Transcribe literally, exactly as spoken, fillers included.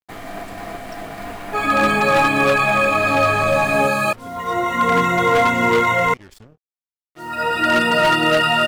Pearson.